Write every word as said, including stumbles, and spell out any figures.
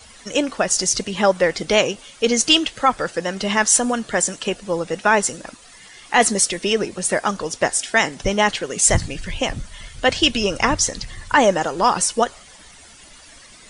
An inquest is to be held there to-day, it is deemed proper for them to have some one present capable of advising them. As Mister Veeley was their uncle's best friend, they naturally sent me for him, but he being absent, I am at a loss what